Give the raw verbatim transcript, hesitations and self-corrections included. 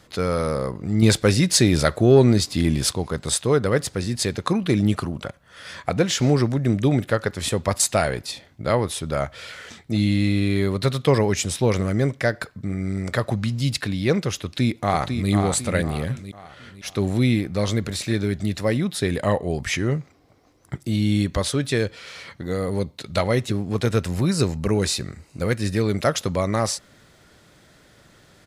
не с позиции законности или сколько это стоит, давайте с позиции это круто или не круто. А дальше мы уже будем думать, как это все подставить, да, вот сюда. И вот это тоже очень сложный момент, как, как убедить клиента, что ты, а, ты, на его а, стороне, а, что вы должны преследовать не твою цель, а общую. И, по сути, вот давайте вот этот вызов бросим, давайте сделаем так, чтобы о нас